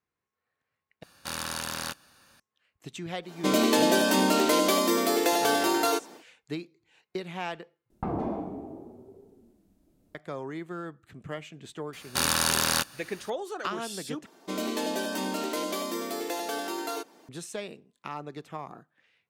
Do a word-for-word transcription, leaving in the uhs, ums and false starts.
that you had to use. The, it had echo, reverb, compression, distortion. The controls on it were on the super. I'm just saying, on the guitar.